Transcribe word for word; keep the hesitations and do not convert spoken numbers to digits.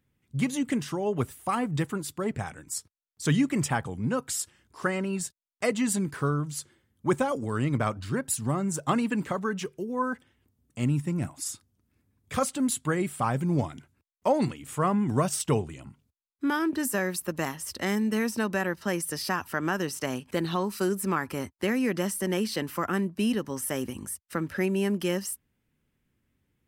gives you control with five different spray patterns, so you can tackle nooks, crannies, edges, and curves without worrying about drips, runs, uneven coverage, or anything else. Custom Spray five in one. Only from Rust-Oleum. Mom deserves the best, and there's no better place to shop for Mother's Day than Whole Foods Market. They're your destination for unbeatable savings, from premium gifts